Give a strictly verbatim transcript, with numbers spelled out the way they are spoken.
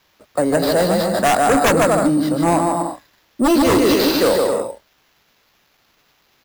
がいらっしゃいましたら、ルカの福音書のにじゅういっ章